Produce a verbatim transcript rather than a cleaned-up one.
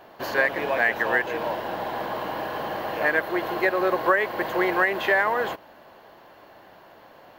Second, thank you, Richard. And if we can get a little break between rain showers.